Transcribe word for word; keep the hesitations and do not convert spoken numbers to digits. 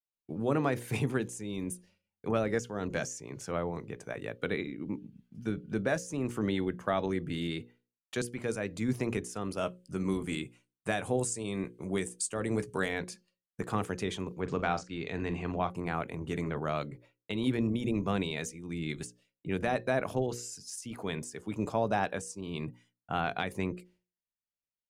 one of my favorite scenes, well, I guess we're on best scene, so I won't get to that yet. But it, the the best scene for me would probably be, just because I do think it sums up the movie, that whole scene with starting with Brandt, the confrontation with Lebowski, and then him walking out and getting the rug, and even meeting Bunny as he leaves. You know, that that whole s- sequence, if we can call that a scene, uh, I think